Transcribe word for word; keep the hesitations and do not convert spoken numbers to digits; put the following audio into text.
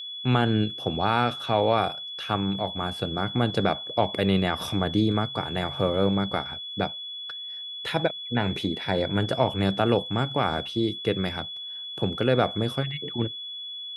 มันผมว่าเขาอะทำออกมาส่วนมากมันจะแบบออกไปในแนวคอมเมดี้มากกว่าแนวฮอร์เรอร์มากกว่าครับแบบถ้าแบบหนังผีไทยอะมันจะออกแนวตลกมากกว่าพี่เก็ตไหมครับผมก็เลยแบบไม่ค่อยได้ดู